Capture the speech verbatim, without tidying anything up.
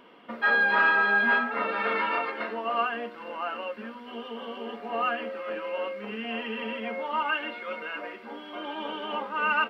Why do I love you? Why do you love me? Why should there be two happy